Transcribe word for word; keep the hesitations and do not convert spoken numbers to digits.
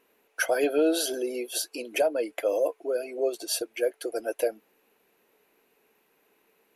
Trivers lives in Jamaica, where he was the subject of an attempt.